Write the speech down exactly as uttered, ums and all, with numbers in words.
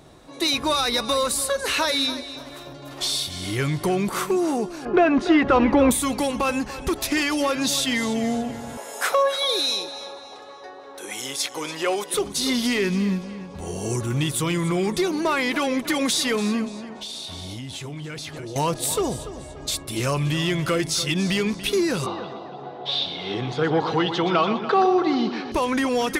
对我也无损害。成功苦，咱只担公事公办，不提冤仇。可以。对一群妖族而言，无论你怎样努力卖弄忠诚，始终也是我做。这点你应该真明白。现在我可以将人教你，帮你换到